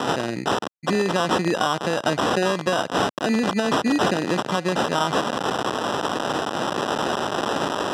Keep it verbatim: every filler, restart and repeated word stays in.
son. He is also the author of Sir Duck, and his most recent was published last